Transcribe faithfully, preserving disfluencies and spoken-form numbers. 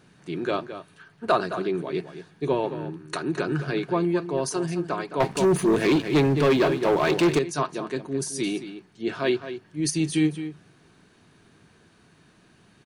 點㗎？咁但係佢認為呢個唔僅僅係關於一個新興大國肩負起應對人道危機嘅責任嘅故事，而係預示住